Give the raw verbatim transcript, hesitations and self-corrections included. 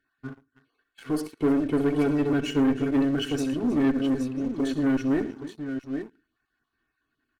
Je pense qu'ils peuvent, ils peuvent gagner le match, ils peuvent gagner le match facilement, mais bon, ils continuent à jouer, continuent à jouer.